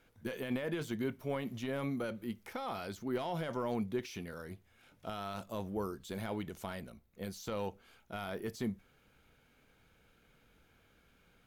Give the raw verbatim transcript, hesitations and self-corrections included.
And that is a good point, Jim, because we all have our own dictionary uh, of words and how we define them. And so uh, it's important.